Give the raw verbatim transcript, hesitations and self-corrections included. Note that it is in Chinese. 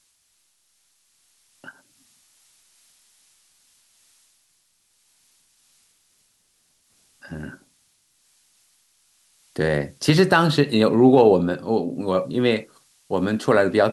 嗯。对，其实当时有，如果我们我我，因为我们出来的比较